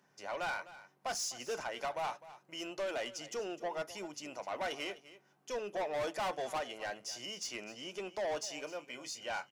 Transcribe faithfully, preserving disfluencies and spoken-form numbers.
之後啦，不時都提及啊，面對嚟自中國嘅挑戰同埋威脅，中國外交部發言人此前已經多次咁樣表示啊，